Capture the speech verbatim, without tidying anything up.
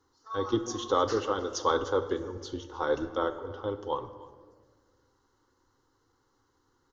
Ergibt sich dadurch eine zweite Verbindung zwischen Heidelberg und Heilbronn.